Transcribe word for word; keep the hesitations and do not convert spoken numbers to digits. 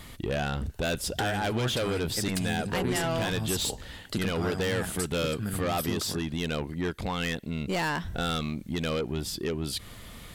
Yeah, that's. I, I wish I would have seen that, but we kind of just, you know, we're there for the for obviously, you know, your client, and yeah, um, you know, it was it was